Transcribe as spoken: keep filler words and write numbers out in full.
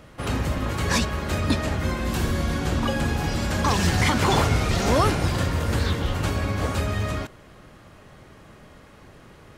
嘿，奥姆看破。哦